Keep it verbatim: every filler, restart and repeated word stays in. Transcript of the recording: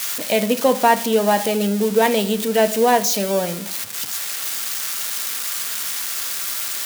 erdiko patio baten inguruan egituratua zegoen.